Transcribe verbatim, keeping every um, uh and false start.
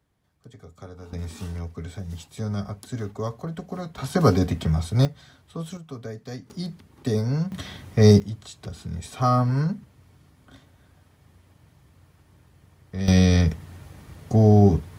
というか体全身に送る際に必要な圧力はこれとこれを足せば出てきますね。そうするとだいたい いってんいちたすにさん、えー、ご